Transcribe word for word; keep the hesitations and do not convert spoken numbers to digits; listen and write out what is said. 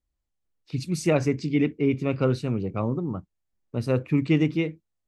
hiçbir siyasetçi gelip eğitime karışamayacak, anladın mı? Mesela Türkiye'deki